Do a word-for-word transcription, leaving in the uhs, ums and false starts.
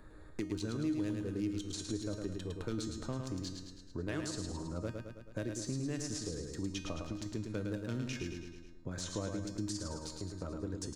It was only when believers were split up into opposing parties, renouncing one another, that it seemed necessary to each party to confirm their own truth by ascribing to themselves infallibility.